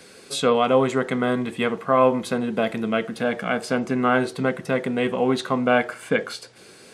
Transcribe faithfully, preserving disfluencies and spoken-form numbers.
So I'd always recommend, if you have a problem, send it back into Microtech. I've sent in knives to Microtech and they've always come back fixed.